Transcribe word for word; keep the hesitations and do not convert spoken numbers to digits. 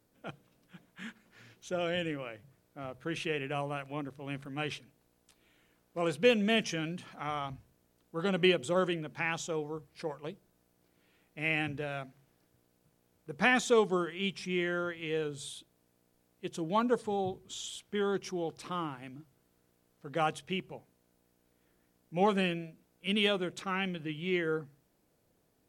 So anyway, uh, appreciated all that wonderful information. Well, it's been mentioned, uh, we're going to be observing the Passover shortly. And uh, the Passover each year is, it's a wonderful spiritual time for God's people. More than any other time of the year,